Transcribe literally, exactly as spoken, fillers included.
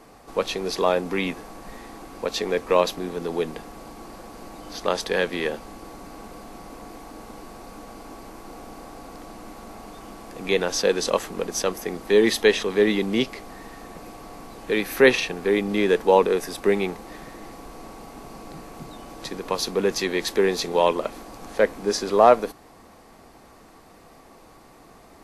watching this lion breathe, watching that grass move in the wind. It's nice to have you here. Again, I say this often, but it's something very special, very unique, very fresh and very new that Wild Earth is bringing to the possibility of experiencing wildlife. The fact that this is live, the